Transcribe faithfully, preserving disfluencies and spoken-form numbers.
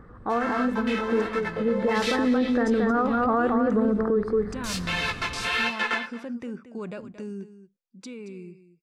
और भी बहुत कुछ, विज्ञापन में अनुभव और भी बहुत कुछ. Là quá khứ phân tử của động từ J.